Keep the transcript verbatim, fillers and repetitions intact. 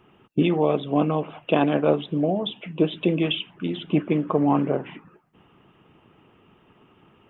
He was one of Canada's most distinguished peacekeeping commanders.